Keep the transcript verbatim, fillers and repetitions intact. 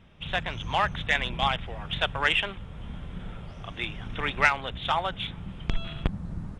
Seconds mark, standing by for our separation of the three groundlet solids.